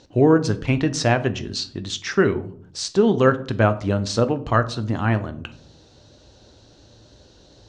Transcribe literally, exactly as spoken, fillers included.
Hordes of painted savages, it is true, still lurked about the unsettled parts of the island.